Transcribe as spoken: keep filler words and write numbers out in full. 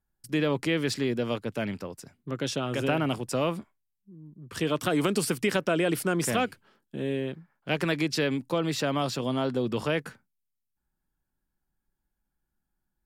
דידי עוקב, יש לי דבר קטן אם אתה רוצה. בבקשה. קטן, אנחנו צהוב. בחירתך, יובנטוס הבטיחה את העלייה לפני המשחק. רק נגיד שכל מי שאמר שרונלדו הוא דוחק,